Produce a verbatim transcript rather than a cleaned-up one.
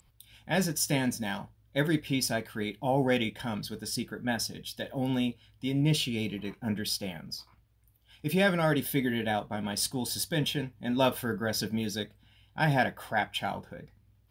As it stands now, every piece I create already comes with a secret message that only the initiated understands. If you haven't already figured it out by my school suspension and love for aggressive music, I had a crap childhood.